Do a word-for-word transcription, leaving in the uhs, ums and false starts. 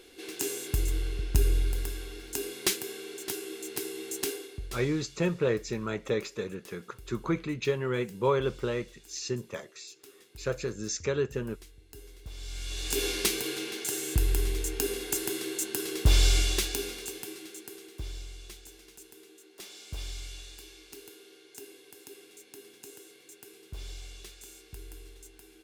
I use templates in my text editor to quickly generate boilerplate syntax, such as the skeleton of